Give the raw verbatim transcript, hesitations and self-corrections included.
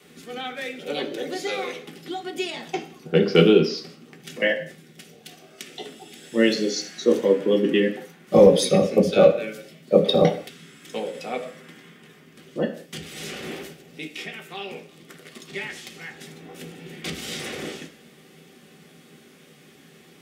Over there! Globadier! I think so it is. Where? Where is this so-called Globadier? Oh, up top. Up top. Up top. Oh, up top? What? Be careful! Gas trap!